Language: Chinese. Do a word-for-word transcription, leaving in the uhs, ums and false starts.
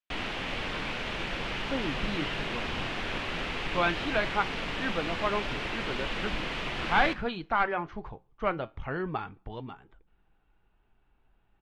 被逼使用。短期来看，日本的化妆品、日本的食品还可以大量出口，赚得盆满钵满的。